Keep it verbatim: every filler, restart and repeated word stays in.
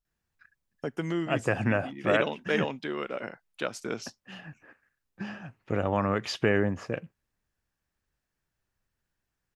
Like the movies, I don't know, they but... don't they don't do it uh, justice. But I want to experience it.